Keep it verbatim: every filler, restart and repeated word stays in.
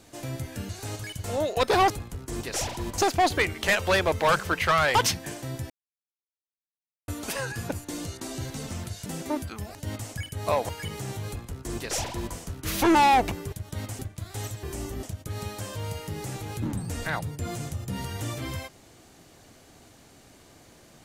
Oh, what the hell? Yes. What's that supposed to mean? Can't blame a bark for trying. What? Oh. Yes. Foob! Ow.